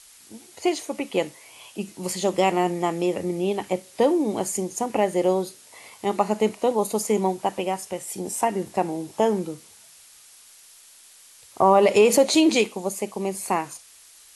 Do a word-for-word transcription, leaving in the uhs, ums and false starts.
seja se for pequeno, e você jogar na, na mesa da menina, é tão, assim, tão prazeroso, é um passatempo tão gostoso você montar, pegar as pecinhas, sabe, ficar montando. Olha, esse eu te indico você começar.